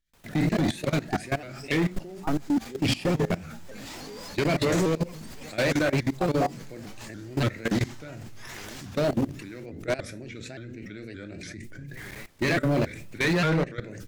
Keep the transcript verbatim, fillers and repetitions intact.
Pide visual que sea seco y sólido. Yo me acuerdo haberla visto en una revista Don, que yo compré hace muchos años, que creo que yo nací. Y era como la estrella de los reportajes.